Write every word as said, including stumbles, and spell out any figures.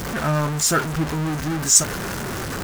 um, certain people who do decide